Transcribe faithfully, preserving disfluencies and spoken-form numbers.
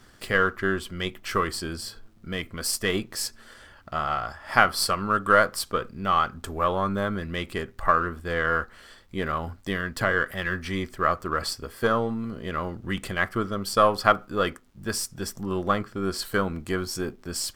characters make choices, make mistakes, uh, have some regrets, but not dwell on them and make it part of their, you know, their entire energy throughout the rest of the film, you know, reconnect with themselves. Have like this, this the length of this film gives it this